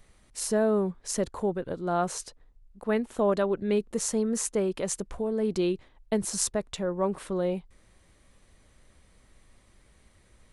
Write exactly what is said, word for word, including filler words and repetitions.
"So," said Corbett at last, "Gwen thought I would make the same mistake as the poor lady and suspect her wrongfully."